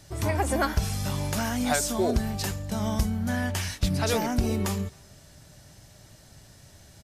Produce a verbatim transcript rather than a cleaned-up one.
세 가지나? 밝고 사정 깊고